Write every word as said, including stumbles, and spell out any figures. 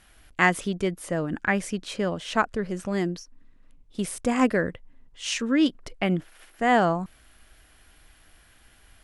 As he did so, an icy chill shot through his limbs. He staggered, shrieked, and fell.